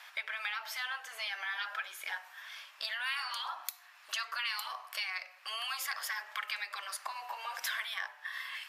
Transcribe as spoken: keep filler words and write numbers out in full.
Mi primera opción antes de llamar a la policía. Y luego, yo creo que muy... O sea, porque me conozco cómo actuaría.